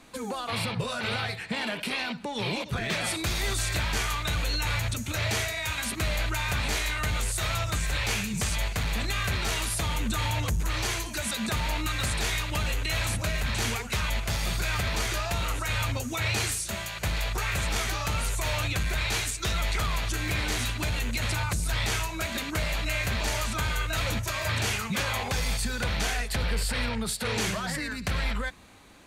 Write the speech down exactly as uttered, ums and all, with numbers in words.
Two bottles of Bud Light and a can full of whoopee. It's a new style that we like to play, and it's made right here in the southern states. And I know some don't approve, cause they don't understand what it is we do. I got a belt buckle around my waist, brass knuckles for your face, little country music with the guitar sound, make them redneck boys line up and throw down. Yeah, way to the back, took a seat on the stove. Right. C B three grab